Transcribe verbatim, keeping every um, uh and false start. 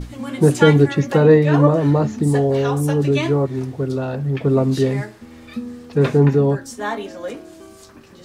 Nel senso, ci starei ma al massimo uno o due giorni in quella in quell'ambiente. Cioè, nel senso,